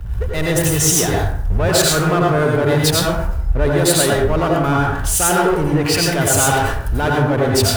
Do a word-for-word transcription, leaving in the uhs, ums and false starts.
Anaesthesia वयस्कहरूमा प्रयोग गरिन्छ र यसलाई पलकमा सानो इन्जेक्सनका साथ लागू गरिन्छ।